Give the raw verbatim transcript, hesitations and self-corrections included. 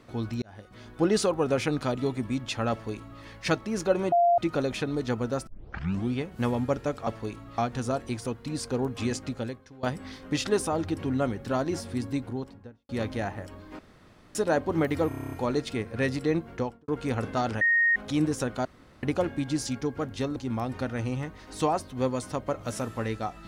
खोल दिया है। पुलिस और प्रदर्शनकारियों के बीच झड़प हुई। छत्तीसगढ़ में जीएसटी कलेक्शन में जबरदस्त हुई है। नवंबर तक अप हुई। आठ हजार एक सौ तीस करोड़ जीएसटी कलेक्ट हुआ है। पिछले साल की तुलना में तिरालीस फीसदी ग्रोथ दर्ज किया गया है। रायपुर मेडिकल कॉलेज के रेजिडेंट डॉक्टरों की हड़ताल है। केंद्र सरकार मेडिकल पीजी सीटों पर जल्द की मांग कर रहे हैं। स्वास्थ्य व्यवस्था पर असर पड़ेगा।